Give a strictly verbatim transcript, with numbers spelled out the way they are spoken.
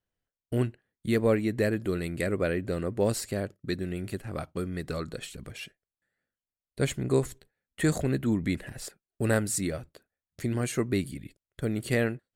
اون یه بار یه در دولنگر رو برای دانا باز کرد بدون اینکه توقع مدال داشته باشه. داشت میگفت توی خونه دوربین هست، اونم زیاد. فیلماش رو بگیرید. تونی کرن